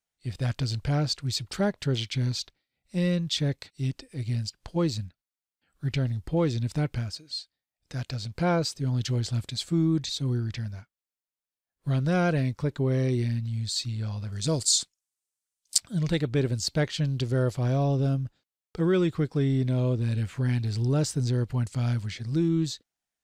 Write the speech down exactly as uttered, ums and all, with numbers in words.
If that doesn't pass, we subtract treasure chest and check it against poison, returning poison if that passes. If that doesn't pass, the only choice left is food, so we return that. Run that and click away and you see all the results. It'll take a bit of inspection to verify all of them, but really quickly you know that if rand is less than zero point five, we should lose.